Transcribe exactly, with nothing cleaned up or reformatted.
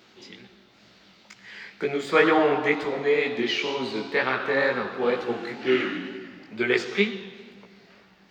Que nous soyons détournés des choses terre à terre pour être occupés de l'esprit,